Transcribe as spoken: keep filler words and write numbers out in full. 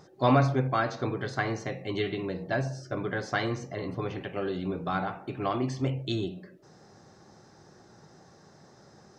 Commerce में पाँच, computer science and engineering में दस, computer science and information technology में बारह, इकोनॉमिक्स में एक।